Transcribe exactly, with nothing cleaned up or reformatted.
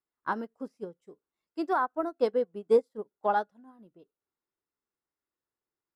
आमे खुशी अछु किंतु आपण केबे विदेश रु कलाधन आनिबे